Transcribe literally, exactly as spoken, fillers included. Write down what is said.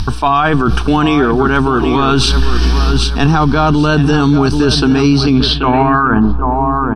or five or twenty or whatever it was, and how God led them with this amazing star and